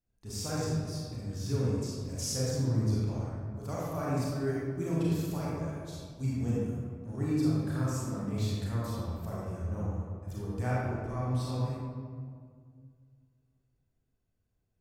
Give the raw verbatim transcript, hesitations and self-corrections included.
decisiveness, and resilience that sets Marines apart. With our fighting spirit, we don't just fight battles, we win them. Marines are the constant our nation counts on to fight the unknown, and through adaptable problem solving,